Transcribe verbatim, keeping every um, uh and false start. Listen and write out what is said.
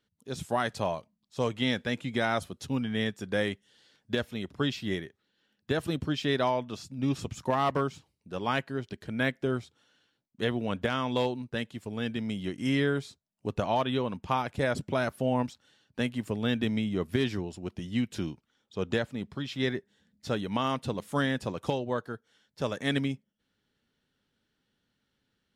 It's Fry Talk. So again, thank you guys for tuning in today. Definitely appreciate it. Definitely appreciate all the new subscribers, the likers, the connectors, everyone downloading. Thank you for lending me your ears with the audio and the podcast platforms. Thank you for lending me your visuals with the YouTube. So definitely appreciate it. Tell your mom, tell a friend, tell a coworker, tell an enemy.